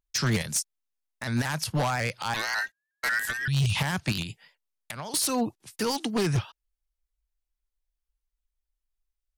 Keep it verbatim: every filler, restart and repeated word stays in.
nutrients. And that's why I'm very happy and also filled with